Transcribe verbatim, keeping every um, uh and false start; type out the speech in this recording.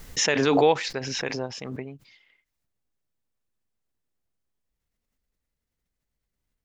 Séries, eu gosto dessas séries assim, bem.